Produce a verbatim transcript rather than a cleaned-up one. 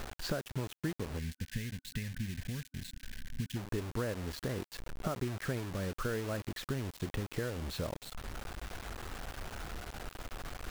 such most frequently the fate of stampeded horses, which have been bred in the States, not being trained by a prairie life experience to take care of themselves.